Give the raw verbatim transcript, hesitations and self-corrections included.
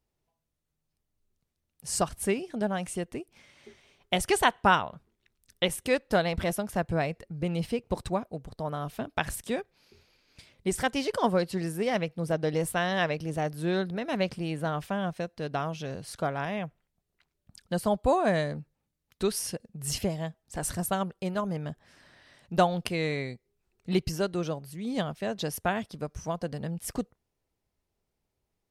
sortir de l'anxiété. Est-ce que ça te parle? Est-ce que tu as l'impression que ça peut être bénéfique pour toi ou pour ton enfant? Parce que les stratégies qu'on va utiliser avec nos adolescents, avec les adultes, même avec les enfants, en fait, d'âge scolaire, ne sont pas euh, tous différents. Ça se ressemble énormément. Donc, euh, l'épisode d'aujourd'hui, en fait, j'espère qu'il va pouvoir te donner un petit coup de